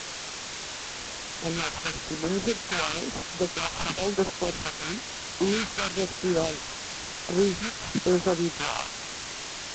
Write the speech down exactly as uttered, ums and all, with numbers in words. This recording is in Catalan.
En els vestiments actuals, de qualsevol desplaçament, l'ús de vestidors rígids és habitual.